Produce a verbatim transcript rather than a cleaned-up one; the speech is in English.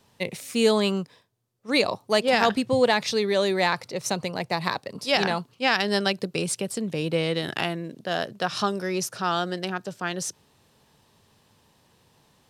feeling real, like yeah. how people would actually really react if something like that happened. Yeah. You know? Yeah. And then like the base gets invaded and, and the, the Hungries come and they have to find a